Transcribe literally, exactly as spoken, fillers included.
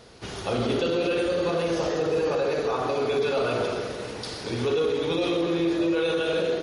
അപ്പൊ ഈറ്റത്തൊഴിലാളികൾ എന്ന് പറഞ്ഞ ഈ സമൂഹത്തിന് വളരെ പ്രാന്തവൽക്കരിച്ചതാണ്. ഇരുപത് ഇരുപത്